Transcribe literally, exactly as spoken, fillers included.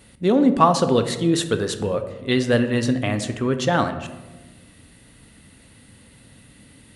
The only possible excuse for this book is that it is an answer to a challenge.